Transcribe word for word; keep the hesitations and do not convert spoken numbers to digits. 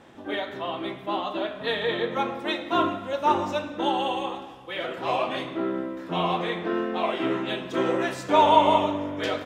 We are coming, Father Abraham, three hundred thousand more. We are coming, coming, our union to restore. We are